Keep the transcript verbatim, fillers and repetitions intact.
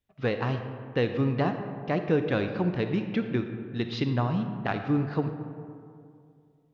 Về ai? Tề Vương đáp, cái cơ trời không thể biết trước được. Lịch Sinh nói, đại vương không